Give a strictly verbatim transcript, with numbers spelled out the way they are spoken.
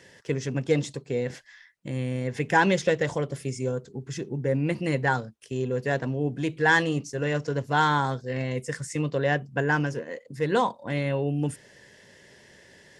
כאילו של מגן שתוקף, וגם יש לו את היכולות הפיזיות, הוא פשוט, הוא באמת נהדר, כאילו, אתה יודעת, אמרו, בלי פלניץ' זה לא יהיה אותו דבר, צריך לשים אותו ליד בלם, ולא, הוא מוביל...